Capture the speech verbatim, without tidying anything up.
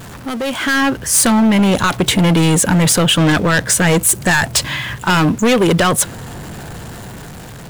Well, they have so many opportunities on their social network sites that um, really adults